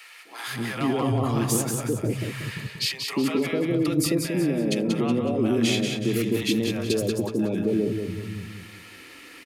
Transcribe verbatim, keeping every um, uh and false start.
Era o amucoasă și într-un fel tot ține centralul meu și definește aceste modele.